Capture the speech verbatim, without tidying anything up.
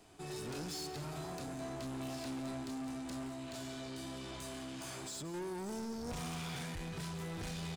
the stars. So why